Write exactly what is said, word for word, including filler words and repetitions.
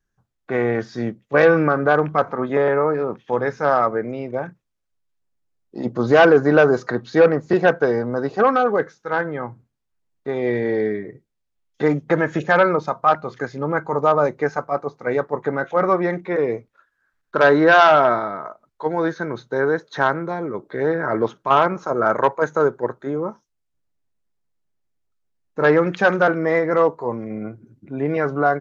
que si pueden mandar un patrullero eh, por esa avenida. Y pues ya les di la descripción y fíjate, me dijeron algo extraño, que, que, que me fijara en los zapatos, que si no me acordaba de qué zapatos traía, porque me acuerdo bien que traía, ¿cómo dicen ustedes? ¿Chándal o qué? A los pants, a la ropa esta deportiva. Traía un chándal negro con líneas blancas.